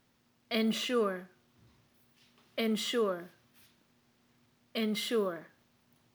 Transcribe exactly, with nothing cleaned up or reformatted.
ensure, ensure, ensure.